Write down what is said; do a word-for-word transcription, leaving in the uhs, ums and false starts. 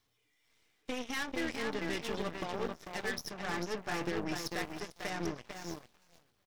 They have their individual abodes and are surrounded by their respective families.